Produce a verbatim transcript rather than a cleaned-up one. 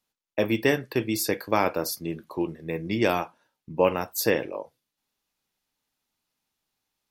Evidente vi sekvadas nin kun nenia bona celo.